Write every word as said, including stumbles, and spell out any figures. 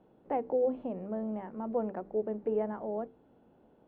แต่กูเห็นมึงเนี่ยมาบ่นกับกูเป็นปีแล้วนะโอ๊ต